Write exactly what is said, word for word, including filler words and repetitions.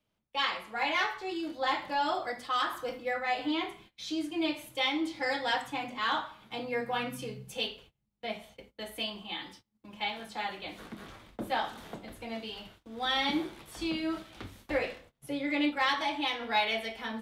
Guys, right after you let go or toss with your right hand, she's going to extend her left hand out, and you're going to take the, the same hand. Okay, let's try it again. So it's going to be one, two, three. So you're going to grab that hand right as it comes